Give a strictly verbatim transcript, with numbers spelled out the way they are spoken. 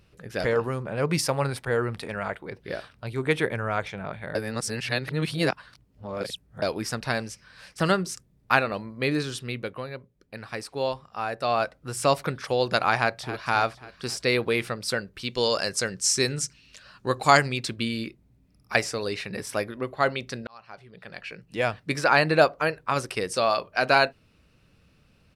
exactly. prayer room, and there'll be someone in this prayer room to interact with. Yeah. Like, you'll get your interaction out here. And then listen, right. Right. we sometimes, sometimes, I don't know, maybe this is just me, but growing up in high school, I thought the self-control that I had to have to stay away from certain people and certain sins required me to be isolationist, like required me to not have human connection. Yeah. Because I ended up, I mean, I was a kid, so at that